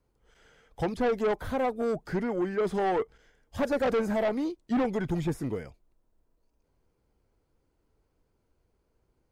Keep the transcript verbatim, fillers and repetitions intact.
검찰개혁하라고 글을 올려서 화제가 된 사람이 이런 글을 동시에 쓴 거예요.